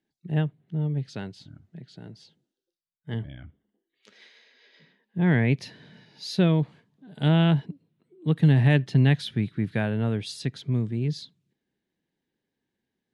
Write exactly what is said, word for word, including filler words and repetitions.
Yeah, no, makes sense. Yeah. Makes sense. Yeah. yeah. All right. So, uh, looking ahead to next week, we've got another six movies.